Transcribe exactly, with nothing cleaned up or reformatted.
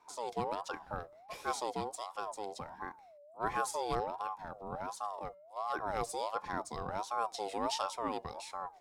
是一天没讲话，它是一天自己放自己讲话。我还是一样每天跑步，还是我我还是一个跑者，我还是要继续写出一本书。